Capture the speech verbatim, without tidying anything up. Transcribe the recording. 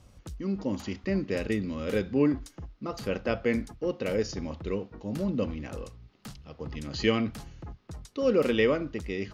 y un consistente ritmo de Red Bull, Max Verstappen otra vez se mostró como un dominador. A continuación, todo lo relevante que dejó